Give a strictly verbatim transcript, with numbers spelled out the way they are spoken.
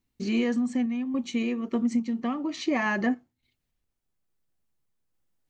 Dias, não sei nem o motivo, estou me sentindo tão angustiada.